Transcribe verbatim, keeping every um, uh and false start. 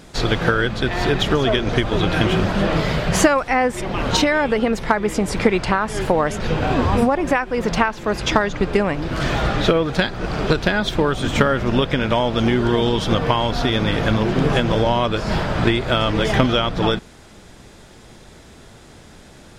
that occur. It's, it's, it's really getting people's attention. So as chair of the H I M S Privacy and Security Task Force, what exactly is the task force charged with doing? So the, ta the task force is charged with looking at all the new rules and the policy and the, and the, and the law that, the, um, that comes out the